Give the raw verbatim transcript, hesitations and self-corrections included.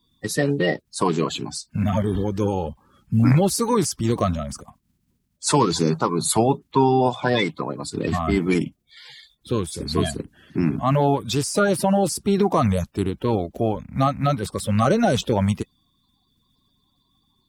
目線で掃除をします。なるほど。ものすごいスピード感じゃないですか。うん、そうですね。多分相当速いと思いますね。はい、エフピーブイ。そうですよね。そうですね。うん。あの、実際そのスピード感でやってると、こう、な、なんですか、その慣れない人が見て、